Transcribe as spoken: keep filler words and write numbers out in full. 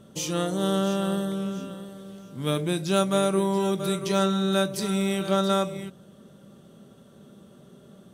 و به جبروت جلتی غلب